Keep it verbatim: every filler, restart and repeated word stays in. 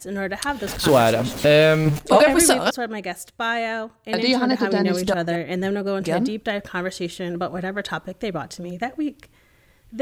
in order to have this conversation. Så är det. Um, so every week we'll start my guest bio and into how we know each other, and then we'll go into a deep dive conversation about whatever topic they brought to me that week.